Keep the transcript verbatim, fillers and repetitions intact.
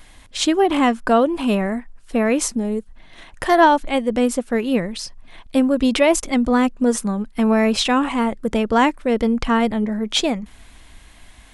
She would have golden hair, very smooth, cut off at the base of her ears, and would be dressed in black muslin and wear a straw hat with a black ribbon tied under her chin.